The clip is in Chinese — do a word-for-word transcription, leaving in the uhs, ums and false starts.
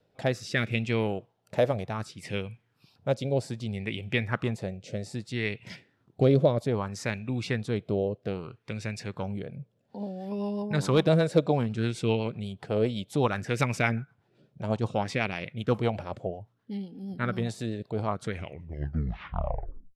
开始夏天就开放给大家骑车。那经过十几年的演变，它变成全世界规划最完善、路线最多的登山车公园。哦，那所谓登山车公园，就是说你可以坐缆车上山，然后就滑下来，你都不用爬坡。嗯嗯，那那边是规划最好的路线。